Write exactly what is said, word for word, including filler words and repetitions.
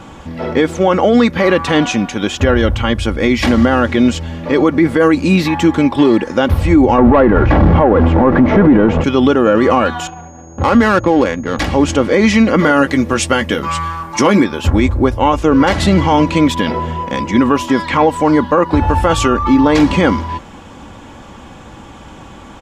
If one only paid attention to the stereotypes of Asian Americans, it would be very easy to conclude that few are writers, poets, or contributors to the literary arts. I'm Eric Olander, host of Asian American Perspectives. Join me this week with author Maxine Hong Kingston and University of California, Berkeley professor Elaine Kim